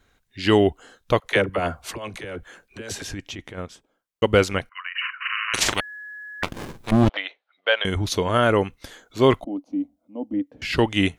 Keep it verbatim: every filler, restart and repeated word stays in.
Joe, Tuckerbe, Flanker, Dancy Sweet Chickens, Gabez McCall, Woody, Benő huszonhárom, Zorkóci, Nobit, Sogi,